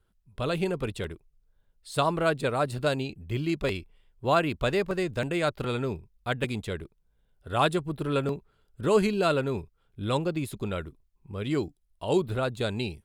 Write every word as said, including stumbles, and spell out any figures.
బలహీనపరిచాడు, సామ్రాజ్య రాజధాని ఢిల్లీపై వారి పదేపదే దండయాత్రలను అడ్డగించాడు, రాజపుత్రులను, రోహిల్లాలను లొంగదీసుకున్నాడు మరియు ఔధ్ రాజ్యాన్ని.